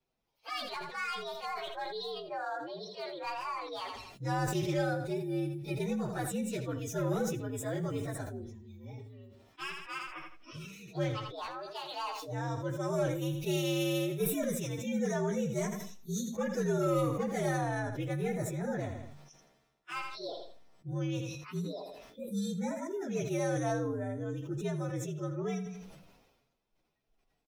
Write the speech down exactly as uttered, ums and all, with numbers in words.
Ay, campaña, estaba recorriendo Ministro Rivadavia. No, sí, pero te, te, te tenemos paciencia porque sos vos y porque sabemos que estás a full también, ¿eh? Bueno, tía, muchas gracias. No, por favor, este, decía recién, estoy viendo la boleta y ¿cuánto lo cuánto la precandidata senadora? Así es. Muy bien. Así es. Y, y nada, a mí me había quedado la duda, lo discutíamos recién con Rubén.